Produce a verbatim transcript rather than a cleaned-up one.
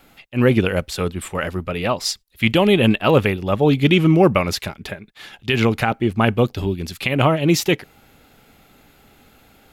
and regular episodes before everybody else. If you donate at an elevated level, you get even more bonus content, a digital copy of my book, The Hooligans of Kandahar, and a sticker.